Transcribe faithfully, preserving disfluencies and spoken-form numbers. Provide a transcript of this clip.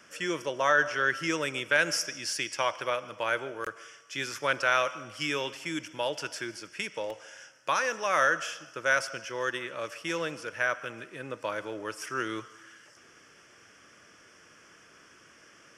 A few of the larger healing events that you see talked about in the Bible, where Jesus went out and healed huge multitudes of people, by and large, the vast majority of healings that happened in the Bible were through